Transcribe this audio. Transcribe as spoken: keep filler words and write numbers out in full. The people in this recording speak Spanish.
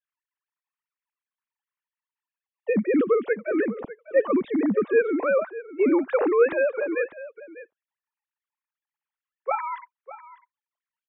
Te entiendo perfectamente. El conocimiento se renueva y nunca uno deja de aprender.